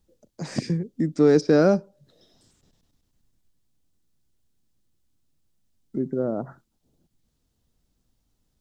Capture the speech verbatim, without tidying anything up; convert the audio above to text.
Então essa é a letra A.